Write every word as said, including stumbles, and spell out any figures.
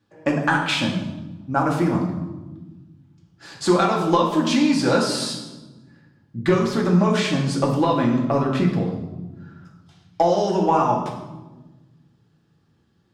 an action, not a feeling. So out of love for Jesus, go through the motions of loving other people, all the while